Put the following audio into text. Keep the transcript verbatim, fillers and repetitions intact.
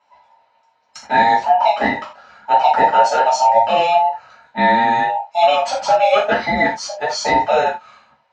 천천히 옆에 힘을 쓰실 때